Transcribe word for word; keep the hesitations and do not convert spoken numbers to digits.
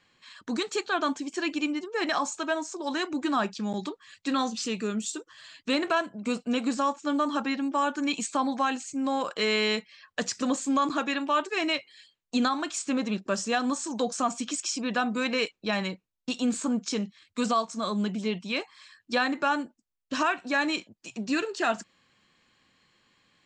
Bugün tekrardan Twitter'a gireyim dedim ve hani aslında ben asıl olaya bugün hakim oldum. Dün az bir şey görmüştüm. Ve hani ben gö- ne gözaltılarından haberim vardı, ne İstanbul Valisi'nin o e, açıklamasından haberim vardı ve hani inanmak istemedim ilk başta. Ya nasıl doksan sekiz kişi birden böyle yani bir insan için gözaltına alınabilir diye. Yani ben her yani di- diyorum ki artık